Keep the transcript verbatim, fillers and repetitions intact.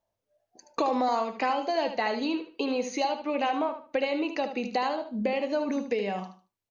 Com a alcalde de Tallinn inicià el programa Premi Capital Verda Europea.